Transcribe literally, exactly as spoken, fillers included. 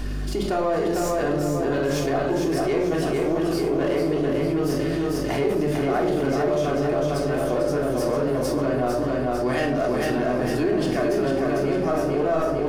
Wichtig dabei ist, äh, Schwerpunkt ist irgendwelche Fotos oder irgendwelche Videos helfen dir vielleicht oder sehr wahrscheinlich auch zu der Erfolgsseite zu deiner Brand, also zu deiner Persönlichkeit, zu deinem Unternehmen passen oder